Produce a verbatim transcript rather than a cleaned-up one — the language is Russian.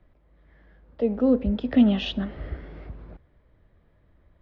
Ты глупенький, конечно.